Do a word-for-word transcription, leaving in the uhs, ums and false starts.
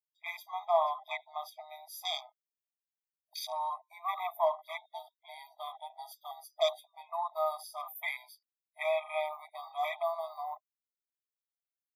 Place when the object must remain same. So even if object is placed at a distance that's below the surface, here uh, we can write down a note